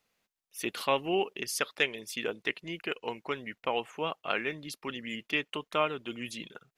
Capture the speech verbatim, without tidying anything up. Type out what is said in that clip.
Ces travaux et certains incidents techniques ont conduit parfois à l'indisponibilité totale de l'usine.